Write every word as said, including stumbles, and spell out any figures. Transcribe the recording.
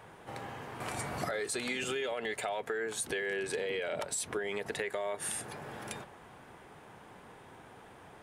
Alright, so usually on your calipers there is a uh, spring at the takeoff.